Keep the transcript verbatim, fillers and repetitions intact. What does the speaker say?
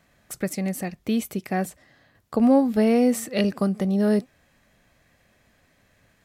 expresiones artísticas. ¿Cómo ves el contenido de